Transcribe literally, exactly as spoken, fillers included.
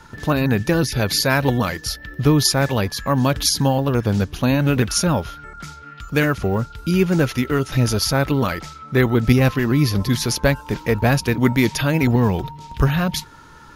planet does have satellites. Those satellites are much smaller than the planet itself. Therefore, even if the Earth has a satellite, there would be every reason to suspect that at best it would be a tiny world, perhaps